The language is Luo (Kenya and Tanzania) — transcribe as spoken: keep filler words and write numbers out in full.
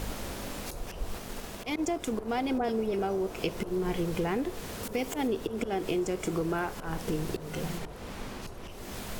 En jatugo mane maluye mawuok e piny mar England? Bethany England en jatugo ma a piny England.